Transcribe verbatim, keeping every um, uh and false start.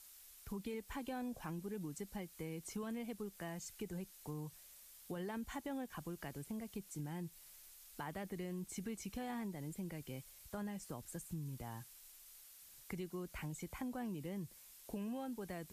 독일 파견 광부를 모집할 때 지원을 해볼까 싶기도 했고 월남 파병을 가볼까도 생각했지만 맏아들은 집을 지켜야 한다는 생각에 떠날 수 없었습니다. 그리고 당시 탄광밀은 공무원보다도